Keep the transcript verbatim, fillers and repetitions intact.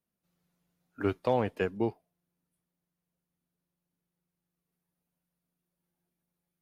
Le temps était beau.